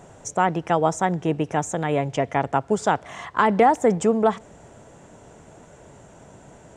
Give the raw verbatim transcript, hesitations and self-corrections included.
di kawasan G B K Senayan, Jakarta Pusat. Ada sejumlah